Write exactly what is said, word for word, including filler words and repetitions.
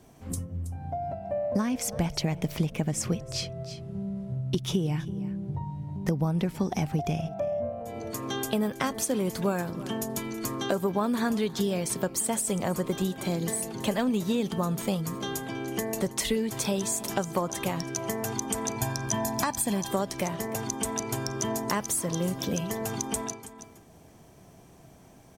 Life's better at the flick of a switch. IKEA, the wonderful everyday. In an absolute world, over one hundred years of obsessing over the details can only yield one thing: the true taste of vodka. Absolut Vodka. Absolutely.